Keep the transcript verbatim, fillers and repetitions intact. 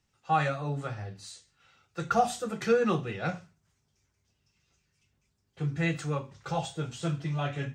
higher overheads. The cost of a Kernel beer compared to a cost of something like a